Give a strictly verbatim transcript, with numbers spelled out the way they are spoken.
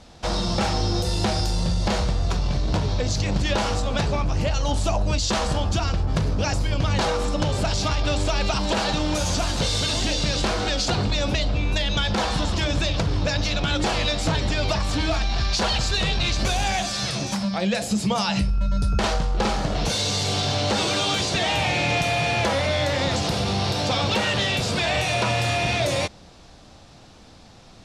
Ich geb dir Angst, nur merk einfach herlos, saug mich aus und dann reiß mir mein Herz, du musst das Schwein, das einfach, weil du es kannst. Bitte tritt mir, schlag mir, schlag mir mitten in mein bosses Gesicht, denn jede meiner Tränen zeigt dir, was für ein Schwächling ich bin. Ein letztes Mal. Du durchstehst, verbrenne ich mich.